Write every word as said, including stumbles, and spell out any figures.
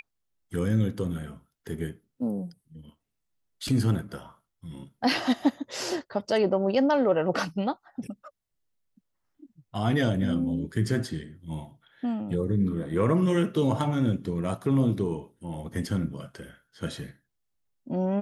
여행을 떠나요. 되게 음. 어, 신선했다. 어. 갑자기 너무 옛날 노래로 갔나? 아니야, 아니야. 뭐, 음, 괜찮지. 어. 음, 여름 노래. 여름 노래 또 하면은 또 락클롤도 어, 괜찮은 것 같아. 사실. 음.